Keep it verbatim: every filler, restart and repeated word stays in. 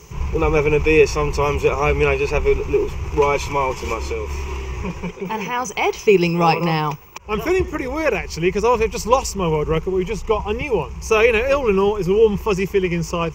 When I'm having a beer sometimes at home, you know, just have a little wry smile to myself. And how's Ed feeling right now? I'm feeling pretty weird actually, because I've just lost my world record. We've just got a new one. So, you know, all in all, it's a warm, fuzzy feeling inside.